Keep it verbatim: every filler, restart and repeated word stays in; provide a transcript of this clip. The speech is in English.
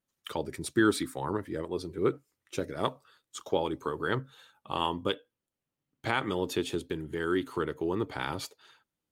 called The Conspiracy Farm. If you haven't listened to it, check it out. It's a quality program. Um, but Pat Miletich has been very critical in the past